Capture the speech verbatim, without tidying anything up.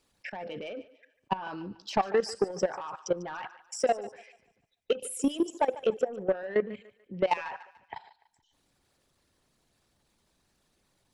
credited. Um, charter schools are often not. So it seems like it's a word that